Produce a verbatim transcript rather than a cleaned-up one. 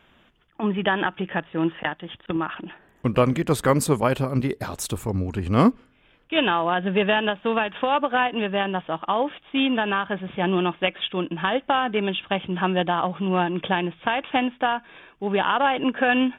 um sie dann applikationsfertig zu machen. Und dann geht das Ganze weiter an die Ärzte, vermute ich, ne? Genau, also wir werden das soweit vorbereiten, wir werden das auch aufziehen. Danach ist es ja nur noch sechs Stunden haltbar. Dementsprechend haben wir da auch nur ein kleines Zeitfenster, wo wir arbeiten können.